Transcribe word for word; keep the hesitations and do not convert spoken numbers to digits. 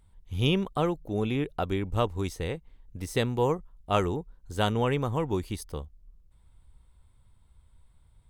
হিম আৰু কুঁৱলীৰ আৱিৰ্ভাৱ হৈছে ডিচেম্বৰ আৰু জানুৱাৰী মাহৰ বৈশিষ্ট্য।